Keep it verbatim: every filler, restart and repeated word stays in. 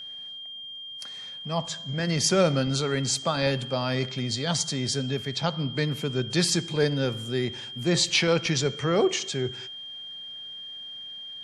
Not many sermons are inspired by Ecclesiastes, and if it hadn't been for the discipline of the this church's approach to